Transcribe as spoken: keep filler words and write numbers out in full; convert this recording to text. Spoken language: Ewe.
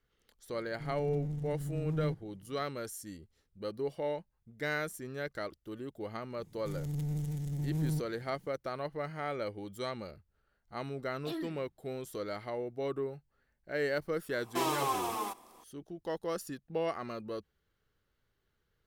Sɔlehawo kpɔ fũu ɖe ʋudua me si gbedoxɔ gã si nye Katoliko hametɔ le. Yi P sɔleha ƒe tanɔƒe hã le ʋudua me. Amuganu tome kom sɔlehawo bɔ ɖo eye eƒe fiadue nye ʋu. Suku kɔkɔ si kpɔ amegbetɔ